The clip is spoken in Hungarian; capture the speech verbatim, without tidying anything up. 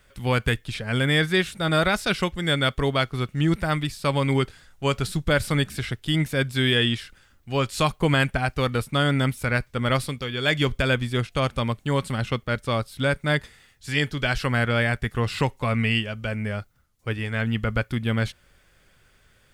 volt egy kis ellenérzés, utána a Russell sok mindennel próbálkozott, miután visszavonult, volt a Supersonics és a Kings edzője is, volt szakkommentátor, de azt nagyon nem szerette, mert azt mondta, hogy a legjobb televíziós tartalmak nyolc másodperc alatt születnek, és az én tudásom erről a játékról sokkal mélyebb ennél, hogy én ennyibe be tudjam ezt.